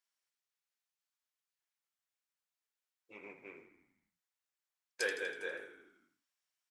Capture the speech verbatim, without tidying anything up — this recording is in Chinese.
嗯嗯嗯，对对对。